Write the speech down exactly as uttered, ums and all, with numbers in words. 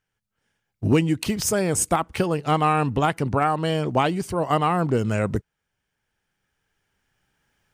When you keep saying stop killing unarmed black and brown men, why you throw unarmed in there?